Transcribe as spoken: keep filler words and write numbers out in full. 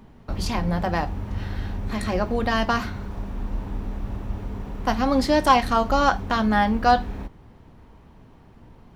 พี่แชมป์นะแต่แบบใครๆก็พูดได้ปะแต่ถ้ามึงเชื่อใจเขาก็ตามนั้นก็